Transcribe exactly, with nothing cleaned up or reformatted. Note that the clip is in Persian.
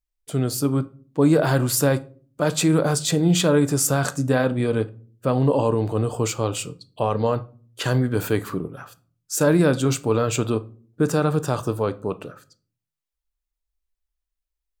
تونسته بود با یه عروسک بچه‌ای رو از چنین شرایط سختی در بیاره و اونو آروم کنه خوشحال شد. آرمان کمی به فکر فرو رفت. سریع از جاش بلند شد و به طرف تخت وایت بورد رفت.